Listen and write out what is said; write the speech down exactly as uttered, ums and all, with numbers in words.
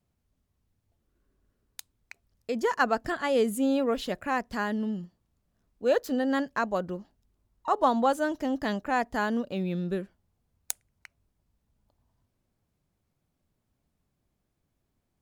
Agya Abakan ayɛ dzinn rehyɛ krataa no mu. Watu ne nan abɔ do. Ɔbɔ mbɔdzen kenkan krataa no ewimber.